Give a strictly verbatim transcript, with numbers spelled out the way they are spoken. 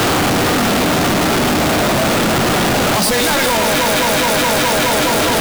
Pase largo.